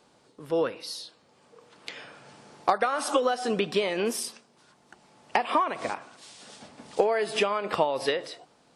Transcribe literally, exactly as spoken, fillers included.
voice. Our gospel lesson begins at Hanukkah, or as John calls it,